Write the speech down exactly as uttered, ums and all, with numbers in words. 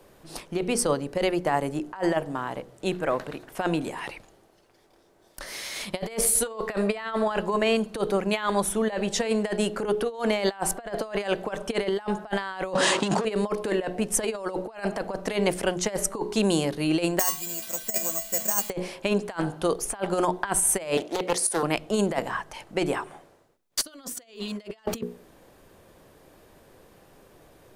gli episodi per evitare di allarmare i propri familiari. E adesso cambiamo argomento, torniamo sulla vicenda di Crotone, la sparatoria al quartiere Lampanaro in cui è morto il pizzaiolo quarantaquattrenne Francesco Chimirri. Le indagini proseguono serrate e intanto salgono a sei le persone indagate. Vediamo. Sono sei gli indagati